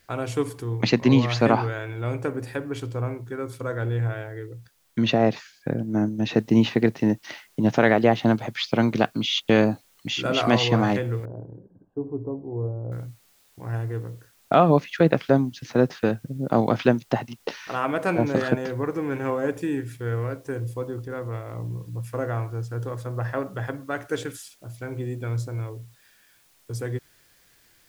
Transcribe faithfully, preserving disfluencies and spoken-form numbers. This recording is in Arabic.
انا شفته، ما شدنيش هو حلو بصراحة. يعني، لو انت بتحب شطرنج كده اتفرج عليه هيعجبك. مش عارف، ما, ما شدنيش فكرة إن- إني أتفرج عليه عشان أنا بحب الشطرنج. لا، مش مش لا لا، مش ماشية هو معايا. حلو يعني، شوفه طب و... وهيعجبك. اه، هو في شوية أفلام ومسلسلات في، أو أفلام بالتحديد انا عامة في الخطة. يعني برضو من هواياتي في وقت الفاضي وكده ب... بتفرج على مسلسلات وافلام، بحاول بحب بقى اكتشف افلام جديدة مثلا او مسلسلات